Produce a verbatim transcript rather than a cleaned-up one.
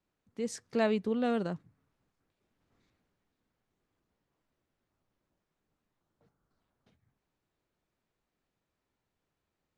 de esclavitud, la verdad.